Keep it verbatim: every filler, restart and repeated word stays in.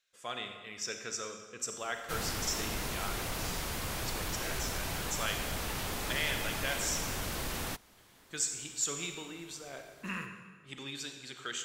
funny, and he said, because it's a black person stating God. That's what his dad said. And it's like, man, like that's, because he, so he believes that, he believes that he's a Christian.